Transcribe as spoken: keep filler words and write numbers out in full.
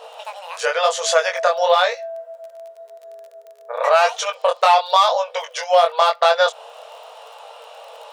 Jadi langsung saja kita mulai. Racun pertama untuk Juan, matanya